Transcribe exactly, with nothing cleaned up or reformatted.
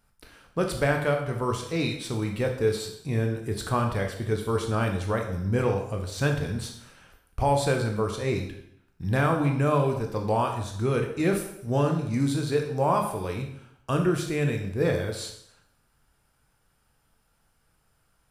Let's back up to verse eight so we get this in its context, because verse nine is right in the middle of a sentence. Paul says in verse eight, "Now we know that the law is good if one uses it lawfully, understanding this,